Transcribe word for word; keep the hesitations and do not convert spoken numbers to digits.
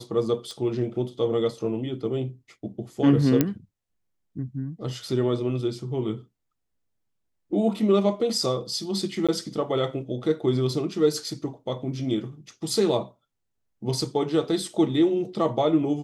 paradas da psicologia enquanto eu tava na gastronomia também, tipo, por fora, sabe? Uhum, uhum. Acho que seria mais ou menos esse o rolê. O que me leva a pensar, se você tivesse que trabalhar com qualquer coisa e você não tivesse que se preocupar com dinheiro, tipo, sei lá, você pode até escolher um trabalho novo